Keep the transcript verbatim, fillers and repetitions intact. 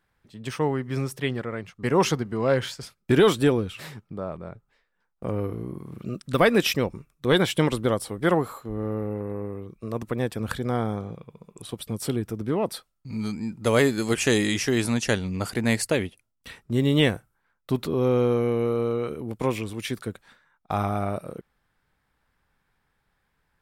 Эти дешевые бизнес-тренеры раньше. Берешь и добиваешься. Берешь, делаешь. Да, да. Давай начнем. Давай начнем разбираться. Во-первых, надо понять, а нахрена, собственно, целей-то добиваться? Давай вообще еще изначально, нахрена их ставить? Не-не-не. Тут э, вопрос же звучит как, а